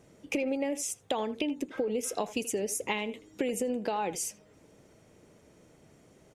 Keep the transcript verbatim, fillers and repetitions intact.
Criminals taunted the police officers and prison guards.